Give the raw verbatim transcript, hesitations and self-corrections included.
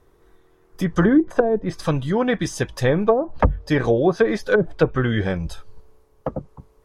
Die Blühzeit ist von Juni bis September, die Rose ist öfter blühend.